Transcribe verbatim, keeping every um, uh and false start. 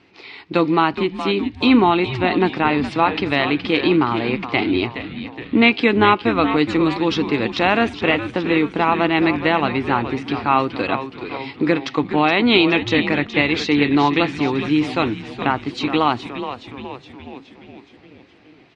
dogmatici i molitve na kraju svake velike i male jeftenije. Neki od napeva koje ćemo slušati večeras predstavljaju prava remek dela vizantijskih autora. Grčko pojenje inače karakteriše jednoglasje uz ison, prateći glas.